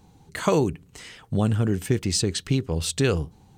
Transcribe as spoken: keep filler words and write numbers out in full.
code. one hundred fifty-six people still